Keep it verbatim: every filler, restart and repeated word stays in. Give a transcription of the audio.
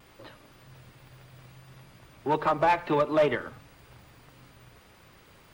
We'll come back to it later.